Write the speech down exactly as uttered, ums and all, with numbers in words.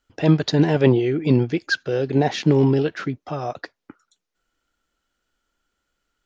Pemberton Avenue in Vicksburg National Military Park.